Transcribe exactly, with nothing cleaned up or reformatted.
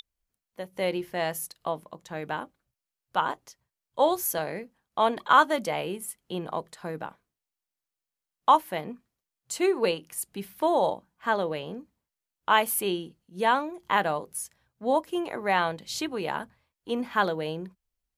the thirty-first of October, but also on other days in October. Often, two weeks before Halloween, I see young adults walking around Shibuya in Halloween